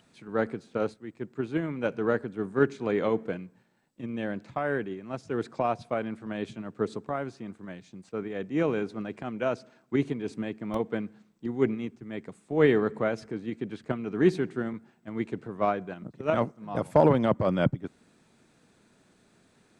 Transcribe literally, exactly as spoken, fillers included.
sort of records trust, we could presume that the records were virtually open in their entirety unless there was classified information or personal privacy information. So the ideal is when they come to us, we can just make them open. You wouldn't need to make a FOIA request because you could just come to the research room and we could provide them. Okay. So that now, was the model. Now, following up on that, because